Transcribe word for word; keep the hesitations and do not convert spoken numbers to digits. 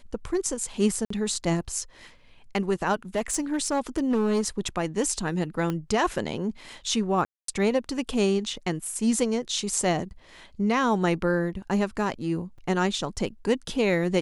The princess hastened her steps, and without vexing herself at the noise, which by this time had grown deafening, she walked straight up to the cage, and seizing it, she said, "Now, my bird, I have got you, and I shall take good care that